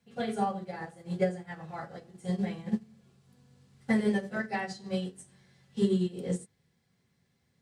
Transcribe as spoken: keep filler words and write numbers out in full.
He plays all the guys, and he doesn't have a heart like the Tin Man. And then the third guy she meets, he is